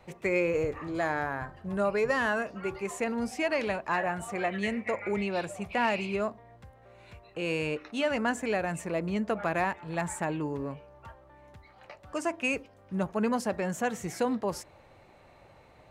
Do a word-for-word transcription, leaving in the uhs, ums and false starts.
Este, la novedad de que se anunciara el arancelamiento universitario eh, y además el arancelamiento para la salud. Cosas que nos ponemos a pensar si son posibles.